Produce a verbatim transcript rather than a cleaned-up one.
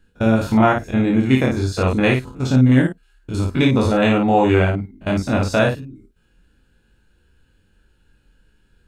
uh, gemaakt. En in het weekend is het zelfs negentig procent meer. Dus dat klinkt als een hele mooie en, en snelle stijging.